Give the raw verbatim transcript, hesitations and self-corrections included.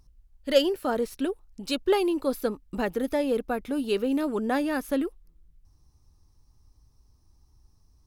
Rain ఫారెస్ట్లో zip lining కోసం భద్రతా ఏర్పాట్లు ఏవైనా ఉన్నాయా అసలు?